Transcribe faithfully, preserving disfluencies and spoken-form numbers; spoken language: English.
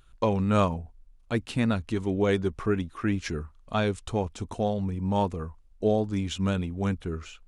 Oh no, I cannot give away the pretty creature I have taught to call me mother all these many winters.